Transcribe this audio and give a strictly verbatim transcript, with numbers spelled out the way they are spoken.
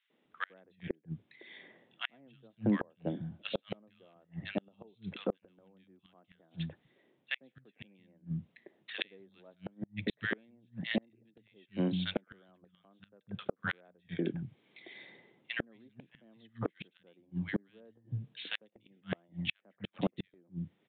Gratitude. I am Justin Morrison, a son of God, and the host of the Know and Do podcast. Thanks for tuning in. Today's lesson, experience, and invitation center around the concept of gratitude. In a recent family scripture study, we read Second Nephi chapter twenty-two,